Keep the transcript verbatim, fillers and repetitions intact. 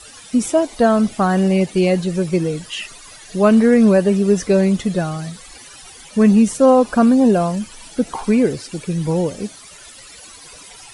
He sat down finally at the edge of a village, wondering whether he was going to die, when he saw coming along the queerest-looking boy.